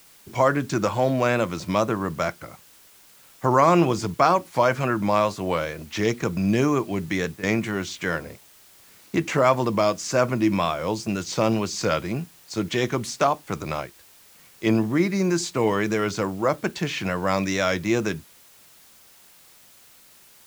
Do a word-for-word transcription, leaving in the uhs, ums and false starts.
departed to the homeland of his mother, Rebekah. Haran was about five hundred miles away, and Jacob knew it would be a dangerous journey. He had traveled about seventy miles, and the sun was setting, so Jacob stopped for the night. In reading the story, there is a repetition around the idea that